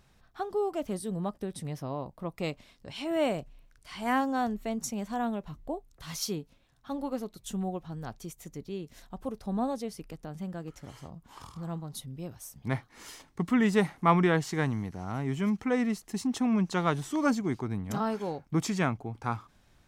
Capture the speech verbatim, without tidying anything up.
한국의 대중음악들 중에서 그렇게 해외 다양한 팬층의 사랑을 받고 다시 한국에서 또 주목을 받는 아티스트들이 앞으로 더 많아질 수 있겠다는 생각이 들어서 오늘 한번 준비해봤습니다. 네, 부플리 이제 마무리할 시간입니다. 요즘 플레이리스트 신청 문자가 아주 쏟아지고 있거든요. 아이고. 놓치지 않고 다